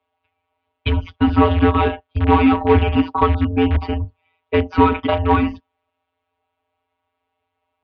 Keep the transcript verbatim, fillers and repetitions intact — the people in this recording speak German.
Insbesondere die neue Rolle des Konsumenten erzeugt ein neues